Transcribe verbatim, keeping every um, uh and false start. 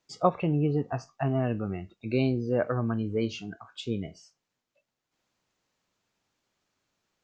is often used as an argument against the Romanization of Chinese.